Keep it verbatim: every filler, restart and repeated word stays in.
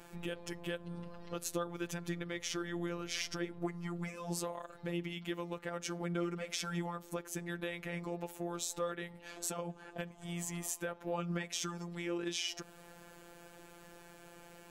Get to getting. Let's start with attempting to make sure your wheel is straight when your wheels are. Maybe give a look out your window to make sure you aren't flexing your dank angle before starting. So, an easy step one, make sure the wheel is straight.